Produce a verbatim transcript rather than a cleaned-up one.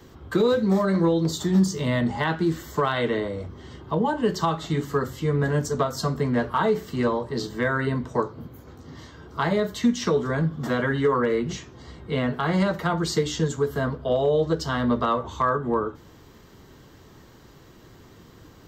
Good morning, Roldan students, and happy Friday. I wanted to talk to you for a few minutes about something that I feel is very important. I have two children that are your age, and I have conversations with them all the time about hard work.